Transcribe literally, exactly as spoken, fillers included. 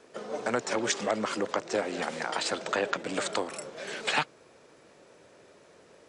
انا تهوشت مع المخلوقات تاعي يعني عشر دقائق قبل الفطور.